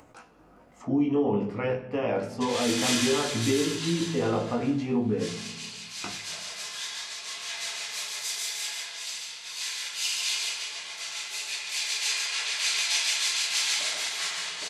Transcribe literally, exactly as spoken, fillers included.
Fu inoltre terzo ai campionati belgi e alla Parigi-Roubaix.